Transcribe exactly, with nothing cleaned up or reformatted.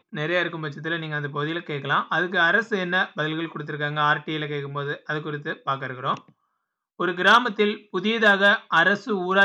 நிறைய இருக்கும் பட்சத்தில் நீங்கள் அந்த பகுதியில் கேட்கலாம். அதுக்கு அரசு என்ன பதில்கள் கொடுத்துருக்காங்க ஆர்டிஐயில் கேட்கும்போது அது குறித்து பார்க்க இருக்கிறோம். ஒரு கிராமத்தில் புதியதாக அரசு ஊரா